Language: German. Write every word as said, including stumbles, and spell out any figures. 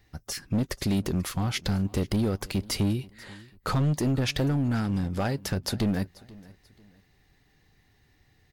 Mitglied im Vorstand der D J G T, kommt in der Stellungnahme weiter zu dem Ergebnis,